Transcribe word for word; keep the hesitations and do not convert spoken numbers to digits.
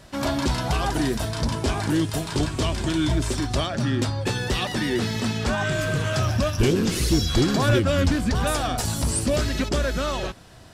Abre, abre o bumbum da felicidade. Abre. Paredão M Z K, Sonic Paredão.